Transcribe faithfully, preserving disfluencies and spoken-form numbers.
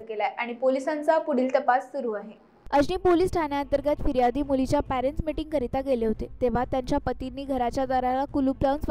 केलाय आणि पोलिसांचा पुढील तपास सुरू आहे। अजनी पोलीस ठाण्याअंतर्गत फिर्यादी मुलीच्या पॅरेंट्स मीटिंग करिता गेले होते तेव्हा त्यांच्या पतींनी घराच्या दाराला कुलूप लावून